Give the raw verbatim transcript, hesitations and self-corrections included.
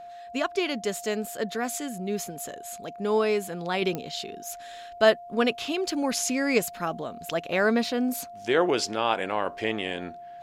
The updated distance addresses nuisances like noise and lighting issues. But when it came to more serious problems like air emissions, there was not, in our opinion,